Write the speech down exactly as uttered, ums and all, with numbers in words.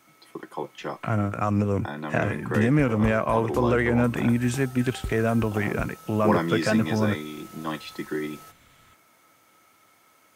Ha, anladım. Yani bilemiyorum ya, Avrupalılar genelde İngilizce bilir şeyden dolayı yani kullandıkları kendi kullanır.